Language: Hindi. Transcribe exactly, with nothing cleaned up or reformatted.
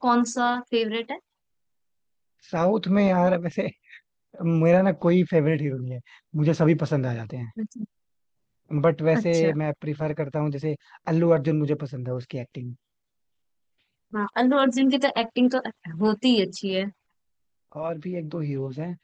कौन सा फेवरेट है? साउथ में यार वैसे मेरा ना कोई फेवरेट हीरो नहीं है. मुझे सभी पसंद आ जाते हैं. अच्छा। बट वैसे अच्छा। मैं प्रिफर करता हूँ जैसे अल्लू अर्जुन मुझे पसंद है उसकी एक्टिंग. हाँ, अल्लू अर्जुन की तो एक्टिंग तो होती ही अच्छी है। और भी एक दो हीरोज हैं